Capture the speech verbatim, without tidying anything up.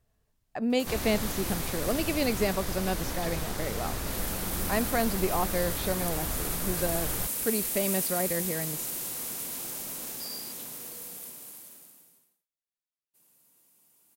make a fantasy come true. Let me give you an example because I'm not describing that very well. I'm friends with the author Sherman Alexie, who's a pretty famous writer here in the